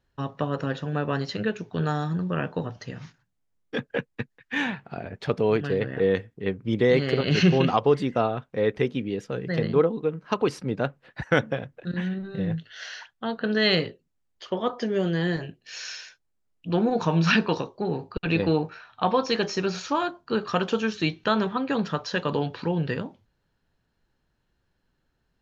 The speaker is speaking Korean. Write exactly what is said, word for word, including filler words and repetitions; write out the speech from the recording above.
아빠가 날 정말 많이 챙겨줬구나 하는 걸 알 것 같아요. 아, 저도 이제 정말로요. 예, 예, 미래의 그런 예. 이제 좋은 아버지가 예, 되기 위해서 이렇게 네네. 노력은 하고 있습니다. 예. 음, 아, 근데 저 같으면은 너무 감사할 것 같고, 네. 그리고 아버지가 집에서 수학을 가르쳐 줄 수 있다는 환경 자체가 너무 부러운데요?